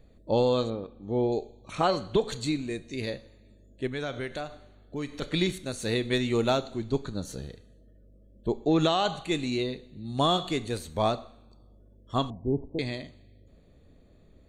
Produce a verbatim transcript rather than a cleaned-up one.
और वो हर दुख झील लेती है कि मेरा बेटा कोई तकलीफ़ न सहे, मेरी औलाद कोई दुख न सहे। तो औलाद के लिए माँ के जज्बात हम देखते हैं